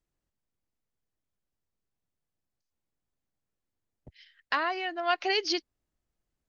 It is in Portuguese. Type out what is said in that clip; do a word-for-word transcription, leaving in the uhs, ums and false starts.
Ai, eu não acredito.